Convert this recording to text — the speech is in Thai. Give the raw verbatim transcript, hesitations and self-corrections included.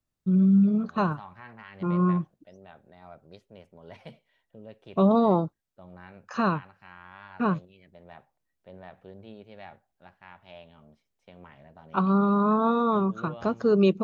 อืมค่ะสองข้างทางอ๋อจะเป็นแบบเป็นแบบแนวแบบบิสเนสหมดเลยธุรกิจโอ้หมดเลยตรงนั้นค่ะร้านค้าอะไรอย่างนี้ค่ะจะเป็นแบบเป็นแบบพื้นที่ที่แบบราคาแพงของเชียงใหม่แล้วตอนนี้ อ๋อ รค่ะวมแบบก็คือมี